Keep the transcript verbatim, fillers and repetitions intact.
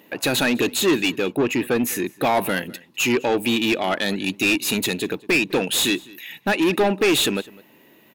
加上一个治理的过去分词 governed G O V E R N E D 形成这个被动式。那移工被什么